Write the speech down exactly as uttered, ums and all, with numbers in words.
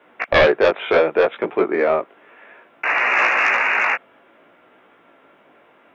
All right, that's uh, that's completely out.